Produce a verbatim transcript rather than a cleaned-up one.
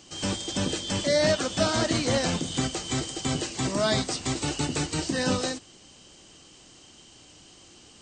Everybody, yeah, right, still in